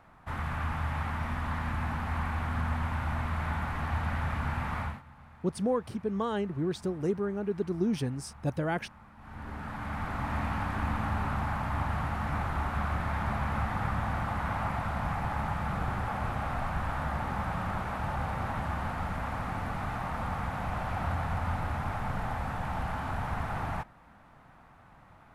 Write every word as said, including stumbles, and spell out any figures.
What's more, keep in mind, we were still laboring under the delusions that they're actually